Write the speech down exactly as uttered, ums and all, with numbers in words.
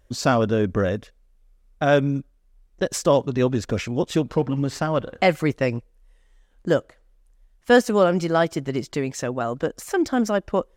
sourdough bread. Um, let's start with the obvious question. What's your problem with sourdough? Everything. Look, first of all, I'm delighted that it's doing so well, but sometimes I put